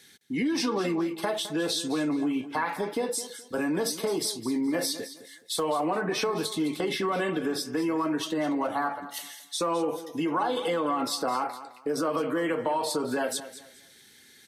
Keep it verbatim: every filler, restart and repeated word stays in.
Usually we catch this when we pack the kits, but in this case, we missed it. So I wanted to show this to you in case you run into this, then you'll understand what happened. So the right aileron stock is of a grade of balsa that's